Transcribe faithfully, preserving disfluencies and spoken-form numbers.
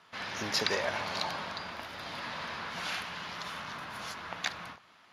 into there.